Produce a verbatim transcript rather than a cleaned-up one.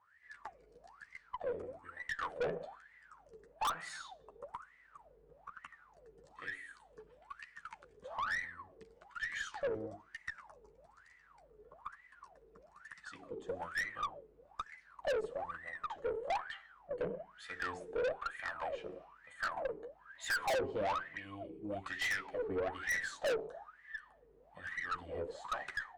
is equal to November, that's when we want to go flat. Okay, so there's the foundation, the framework. So here we need to check if we already have stock. And if we already have stock,